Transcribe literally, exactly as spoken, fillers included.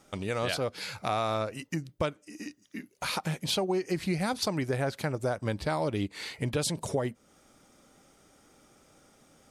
You know, yeah. so, uh, but, so if you have somebody that has kind of that mentality and doesn't quite